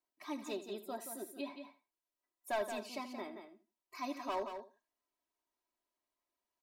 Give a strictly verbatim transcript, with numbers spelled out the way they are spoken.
看见一座寺院，走进山门，抬头，